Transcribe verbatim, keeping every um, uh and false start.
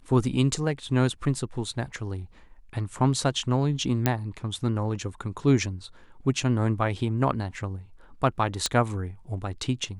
For the intellect knows principles naturally, and from such knowledge in man comes the knowledge of conclusions, which are known by him not naturally, but by discovery or by teaching.